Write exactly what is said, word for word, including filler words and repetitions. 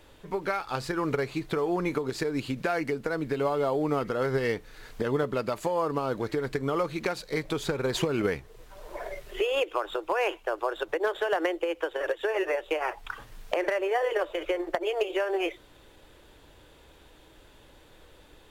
época hacer un registro único que sea digital, que el trámite lo haga uno a través de, de alguna plataforma, de cuestiones tecnológicas, esto se resuelve. Sí, por supuesto, por supuesto, no solamente esto se resuelve, o sea, en realidad de los sesenta mil millones